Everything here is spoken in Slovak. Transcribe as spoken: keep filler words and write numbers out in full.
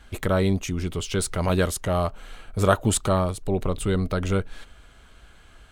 krajín, či už je to z Česka, Maďarska, z Rakúska spolupracujem, takže